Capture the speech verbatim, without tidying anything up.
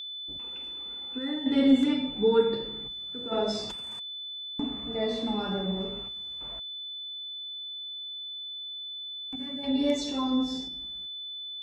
Well, there is a boat to cross. There's no other boat. There may be a stones.